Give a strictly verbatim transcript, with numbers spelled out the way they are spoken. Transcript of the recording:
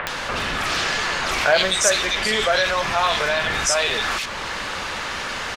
I'm inside the cube, I don't know how, but I'm excited.